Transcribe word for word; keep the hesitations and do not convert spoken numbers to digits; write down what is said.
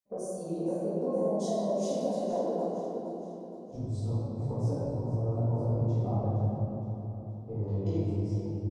questi, questi due concetta- concettuali. Giusto, e forse, forse è la cosa principale che, che esiste.